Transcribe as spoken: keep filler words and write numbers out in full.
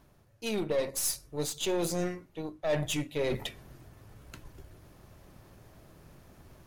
Eudex was chosen to adjudicate.